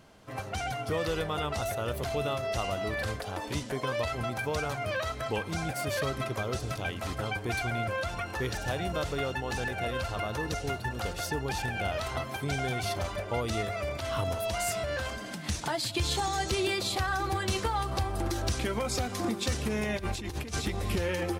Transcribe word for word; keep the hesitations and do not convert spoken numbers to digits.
جا داره منم از طرف خودم تولدتون تبریک بگم و امیدوارم با این میکس شادی که براتون تهیه دیدم بتونین بهترین و به یاد ماندنی ترین تولد خودتون رو داشته باشین در تقویم شب‌های هم‌آوازی. اشک شادی شمو نگاه کن که واسط میچکه چیکه چیکه